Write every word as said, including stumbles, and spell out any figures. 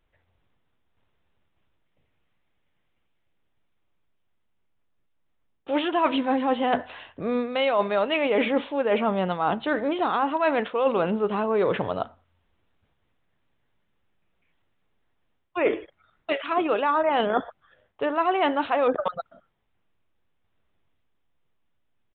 不是它品牌标签，嗯，没有没有，那个也是附在上面的嘛。就是你想啊，它外面除了轮子，它还会有什么呢？对，对，它有拉链，然后对拉链，那还有什么呢？